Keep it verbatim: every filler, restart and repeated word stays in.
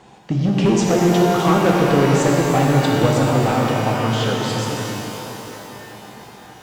The U K's Financial Conduct Authority said the finance wasn't allowed to offer services.